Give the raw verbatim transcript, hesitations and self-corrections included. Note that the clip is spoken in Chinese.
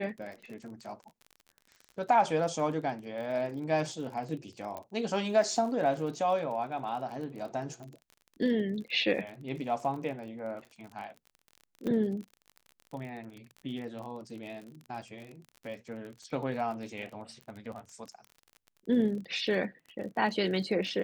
对，是这么交朋友。就大学的时候就感觉应该是还是比较，那个时候应该相对来说交友啊干嘛的还是比较单纯的。嗯，是，也比较方便的一个平台。嗯，后面你毕业之后，这边大学对就是社会上这些东西可能就很复杂。嗯，是是，大学里面确实